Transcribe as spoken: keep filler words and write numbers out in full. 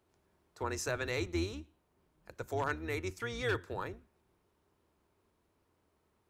twenty-seven A D, at the four hundred eighty-three year point,